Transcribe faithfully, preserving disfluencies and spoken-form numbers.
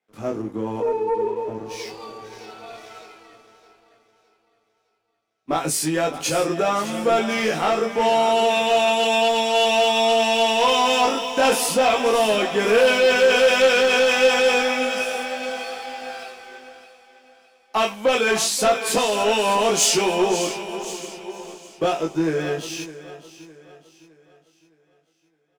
پرگار شد. معصیت کردم ولی هر بار دستم را گرفت. اولش ستار شد، بعدش